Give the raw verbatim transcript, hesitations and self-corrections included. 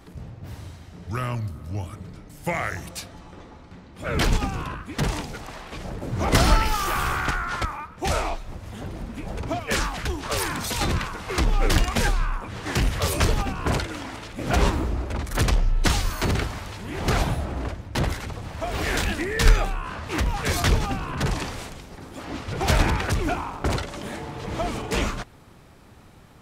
Round one, fight!